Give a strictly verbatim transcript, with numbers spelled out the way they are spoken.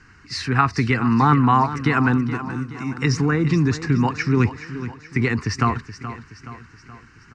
So we have to get him man-marked, get him in. His legend is too much, really, to get into start.